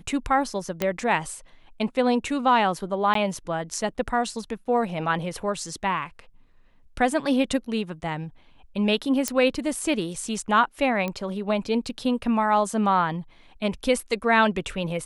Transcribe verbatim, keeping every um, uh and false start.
two parcels of their dress, and filling two vials with the lion's blood, set the parcels before him on his horse's back. Presently he took leave of them, and making his way to the city, ceased not faring till he went into King Kamar al-Zaman, and kissed the ground between his